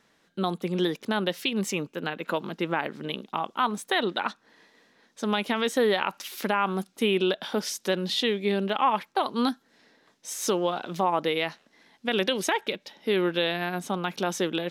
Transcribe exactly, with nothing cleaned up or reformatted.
någonting liknande finns inte när det kommer till värvning av anställda. Så man kan väl säga att fram till hösten tjugo arton så var det väldigt osäkert hur sådana klausuler